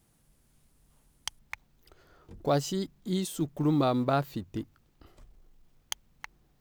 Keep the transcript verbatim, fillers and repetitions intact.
Kwasi i sukulu mbamba fiti.